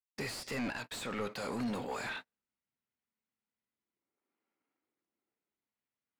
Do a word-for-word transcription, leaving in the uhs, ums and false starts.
System absoluta unruhe.